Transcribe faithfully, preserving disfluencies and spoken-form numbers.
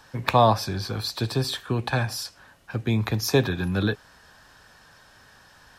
Different classes of statistical tests have been considered in the literature.